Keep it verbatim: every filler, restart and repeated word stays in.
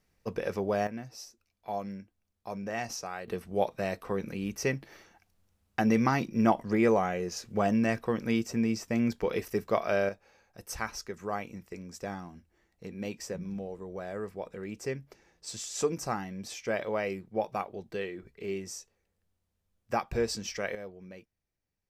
a bit of awareness on on their side of what they're currently eating. And they might not realise when they're currently eating these things, but if they've got a, a task of writing things down, it makes them more aware of what they're eating. So sometimes straight away what that will do is that person straight away will make